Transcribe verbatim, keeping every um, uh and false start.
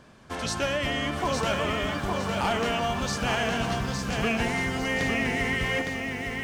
To stay forever, I will understand. Believe me.